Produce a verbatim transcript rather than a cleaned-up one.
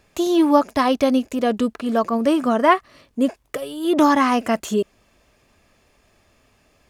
ती युवक टाइटानिकतिर डुब्की लगाउँदै गर्दा निकै डराएका थिए।